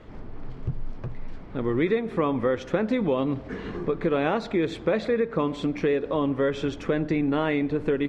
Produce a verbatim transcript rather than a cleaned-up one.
Now we're reading from verse twenty-one, but could I ask you especially to concentrate on verses twenty-nine to thirty-four?